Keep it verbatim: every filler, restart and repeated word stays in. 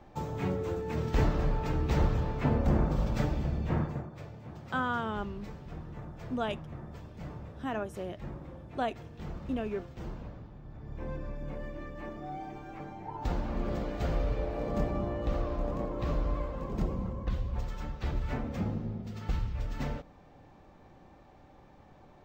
Um, like, how do I say it? Like, you know, you're...